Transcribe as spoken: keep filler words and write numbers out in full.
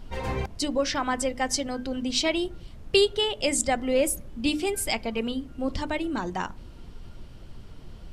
যুব সমাজের কাছে নতুন দিশারি পিকেএসডব্লিউএস ডিফেন্স একাডেমি, মোথাবাড়ি, মালদা।